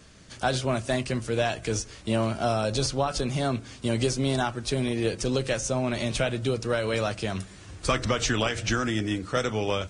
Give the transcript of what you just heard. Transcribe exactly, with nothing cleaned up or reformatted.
I just want to thank him for that, because, you know, uh, just watching him, you know, gives me an opportunity to, to look at someone and try to do it the right way like him. Talked about your life journey and the incredible uh,